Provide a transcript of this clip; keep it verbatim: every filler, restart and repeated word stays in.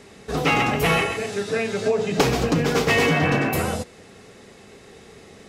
Get your train before she sits in there.